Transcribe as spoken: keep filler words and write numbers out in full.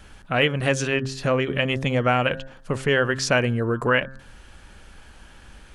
I even hesitated to tell you anything about it for fear of exciting your regret.